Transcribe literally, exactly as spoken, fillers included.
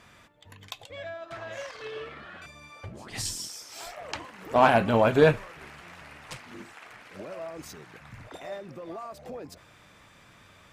Yes! I had no idea. Well answered. And the last point.